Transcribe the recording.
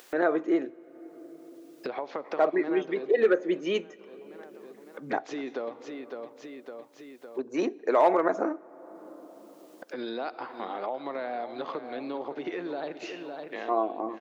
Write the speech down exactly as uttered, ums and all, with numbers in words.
منها بتقل. الحفرة بتاخد طب مش بتقل بس بتزيد. بتزيد اه بتزيد اه بتزيد اه بتزيد اه بتزيد العمر مثلا. لا العمر بناخد منه وهو بيقل عادي. اه اه